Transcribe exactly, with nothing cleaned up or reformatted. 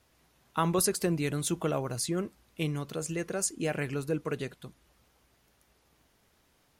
Ambos extendieron su colaboración en otras letras y arreglos del proyecto.